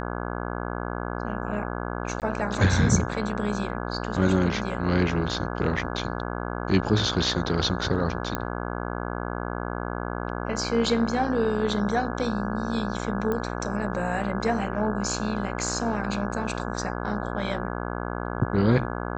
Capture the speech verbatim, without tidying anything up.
Ouais. Je crois que l'Argentine, c'est près du Brésil. C'est tout ce que Ouais, je non, peux te je, dire. ouais, je vois, c'est un peu l'Argentine. Et pourquoi ce serait si intéressant que ça, l'Argentine? Parce que j'aime bien le, j'aime bien le pays, il fait beau tout le temps là-bas. J'aime bien la langue aussi, l'accent argentin, je trouve ça incroyable. C'est vrai?